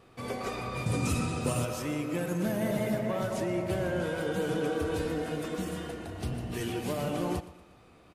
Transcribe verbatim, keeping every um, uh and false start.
बाजीगर मैं बाजीगर दिल वालों